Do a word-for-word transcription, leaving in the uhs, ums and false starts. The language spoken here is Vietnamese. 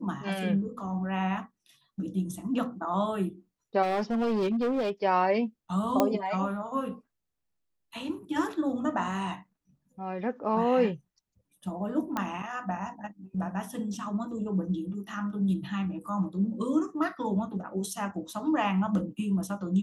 mà ừ. sinh đứa con ra bị tiền sản giật rồi. Trời ơi, sao nguy hiểm dữ vậy trời? Ừ, vậy? Trời ơi, em chết luôn đó bà. Trời đất ơi. Bà, trời ơi, lúc mà bà bà bà, bà sinh xong á, tôi vô bệnh viện tôi thăm, tôi nhìn hai mẹ con mà tôi muốn ứa nước mắt luôn á. Tôi bảo ủa sao cuộc sống Rang nó bình yên mà sao tự nhiên